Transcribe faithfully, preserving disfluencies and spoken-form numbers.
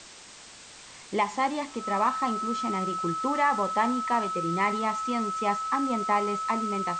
Las áreas que trabaja incluyen agricultura, botánica, veterinaria, ciencias ambientales, alimentación.